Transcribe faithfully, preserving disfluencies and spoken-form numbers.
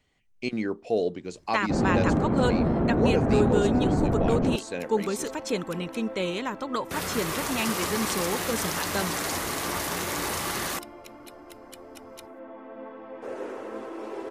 in your poll because obviously và thảm khốc hơn, đặc biệt đối với những khu vực đô thị cùng với sự phát triển của nền kinh tế là tốc độ phát triển rất nhanh về dân số, cơ sở hạ tầng.